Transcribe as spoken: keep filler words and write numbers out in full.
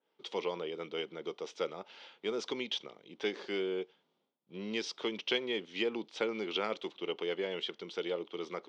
tworzone jeden do jednego ta scena i ona jest komiczna i tych y, nieskończenie wielu celnych żartów, które pojawiają się w tym serialu, które znakomicie